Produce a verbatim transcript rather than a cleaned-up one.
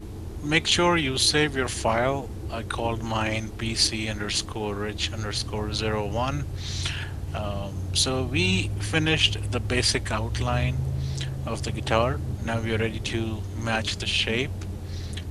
Make sure you save your file. I called mine pc underscore rich underscore zero one. Um, so we finished the basic outline of the guitar. Now we are ready to match the shape.